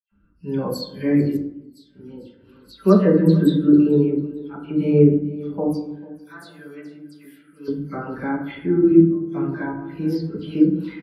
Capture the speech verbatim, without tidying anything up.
Not very. What you're going to do in Happy Hot as you're ready to fruit banga, puree banga paste, okay?